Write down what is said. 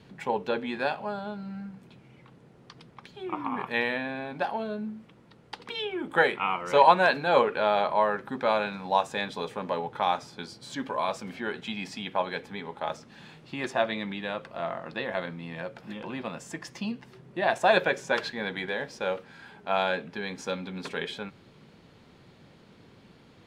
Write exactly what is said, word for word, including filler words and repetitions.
Control W that one. Uh-huh. And that one. Great. Right. So on that note, uh, our group out in Los Angeles run by Wakas is super awesome. If you're at G D C, you probably got to meet Wakas. He is having a meetup, uh, or they are having a meetup, yeah. I believe on the sixteenth. Yeah, Side Effects is actually going to be there, so uh, doing some demonstration.